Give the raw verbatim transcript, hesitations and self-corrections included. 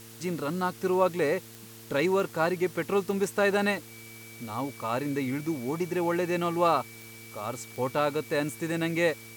Engine run ಆಗ್ತಿರುವಾಗ್ಲೇ driver ಕಾರಿಗೆ petrol ತುಂಬಿಸ್ತಾ ಇದ್ದಾನೆ. ನಾವು ಕಾರಿಂದ ಇಳ್ದು ಓಡಿದ್ರೆ ಒಳ್ಳೇದೇನೋ ಅಲ್ವಾ? ಕಾರ್ ಸ್ಫೋಟ ಆಗತ್ತೆ ಅನ್ಸ್ತಿದೆ ನಂಗೆ.